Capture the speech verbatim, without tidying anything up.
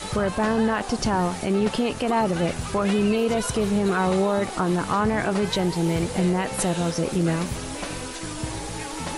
We're bound not to tell, and you can't get out of it, for he made us give him our word on the honor of a gentleman, and that settles it, you know.